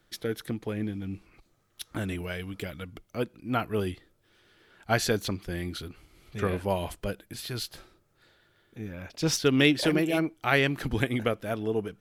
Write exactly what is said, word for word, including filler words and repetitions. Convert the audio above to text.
He starts complaining, and anyway, we got in a, uh, not really, I said some things and drove yeah. off, but it's just, yeah, just so maybe, so maybe I mean, I'm, I am complaining about that a little bit